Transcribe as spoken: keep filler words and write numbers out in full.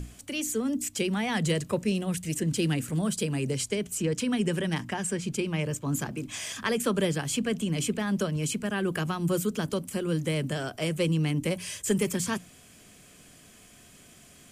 Sunt cei mai ageri, copiii noștri sunt cei mai frumoși, cei mai deștepți, cei mai devreme acasă și cei mai responsabili. Alex Obreja, și pe tine, și pe Antonie, și pe Raluca, v-am văzut la tot felul de, de evenimente. Sunteți așa